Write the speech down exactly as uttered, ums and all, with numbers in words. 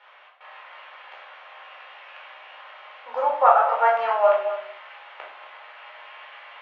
группа aquaneon